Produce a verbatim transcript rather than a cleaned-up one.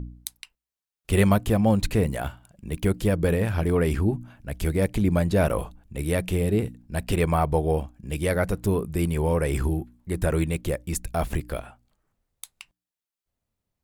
Kirima kia Mount Kenya nikio kia mbere hari uraihu na kio gia Kilimanjaro ni gia keri na Kirima Mbogo ni gia gatatu thiini wa uraihu gitaru-ini kia East Africa.